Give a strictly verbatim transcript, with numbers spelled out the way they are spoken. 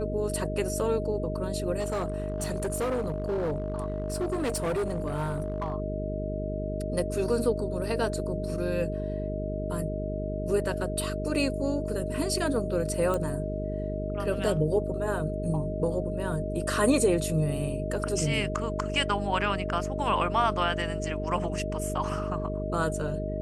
썰고 작게도 썰고 뭐 그런 식으로 해서 잔뜩 썰어놓고 어. 소금에 절이는 거야. 어. 근데 굵은 소금으로 해가지고 물을 막 무에다가 쫙 뿌리고 그 다음에 한 시간 정도를 재워놔. 그러다 먹어보면 음, 어. 먹어보면 이 간이 제일 중요해. 깍두기는. 그치, 그, 그게 너무 어려우니까 소금을 얼마나 넣어야 되는지를 물어보고 싶었어. 맞아.